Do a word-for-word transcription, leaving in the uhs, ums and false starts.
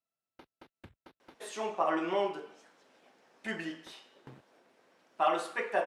Par le monde public, par le spectateur.